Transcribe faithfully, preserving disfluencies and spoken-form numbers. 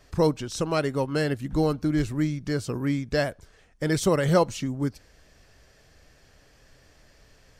approach it. Somebody go, man, if you're going through this, read this or read that. And it sort of helps you with